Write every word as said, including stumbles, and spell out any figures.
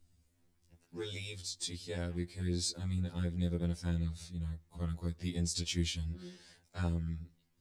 relieved to hear, because I mean I've never been a fan of, you know, quote unquote the institution. Mm-hmm. um,